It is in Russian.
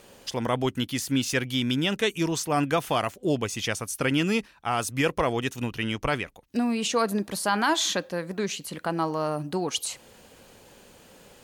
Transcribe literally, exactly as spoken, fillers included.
В прошлом работники СМИ Сергей Миненко и Руслан Гафаров оба сейчас отстранены, а Сбер проводит внутреннюю проверку. Ну, еще один персонаж – это ведущий телеканала «Дождь».